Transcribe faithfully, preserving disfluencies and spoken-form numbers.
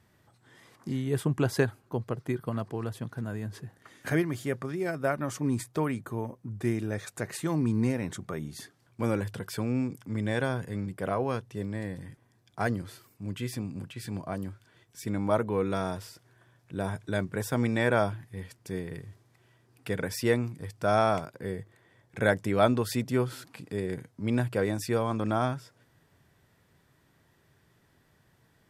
Y es un placer compartir con la población canadiense. Javier Mejía, ¿podría darnos un histórico de la extracción minera en su país? Bueno, la extracción minera en Nicaragua tiene años, muchísimos, muchísimos años. Sin embargo, las, la, la empresa minera este, que recién está eh, reactivando sitios, eh, minas que habían sido abandonadas,